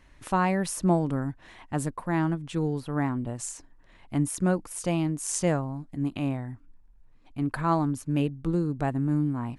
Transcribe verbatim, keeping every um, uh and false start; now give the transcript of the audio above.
Fires smolder as a crown of jewels around us, and smoke stands still in the air, in columns made blue by the moonlight.